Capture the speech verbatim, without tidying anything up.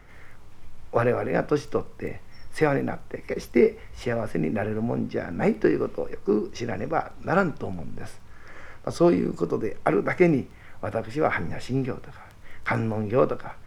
我々が年取って世話になって決して幸せになれるもんじゃないということをよく知らねばならんと思うんです。そういうことであるだけに、私は般若心経とか観音経とか